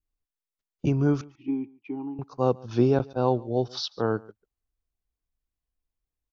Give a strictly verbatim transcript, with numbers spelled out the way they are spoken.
He moved to German club VfL Wolfsburg.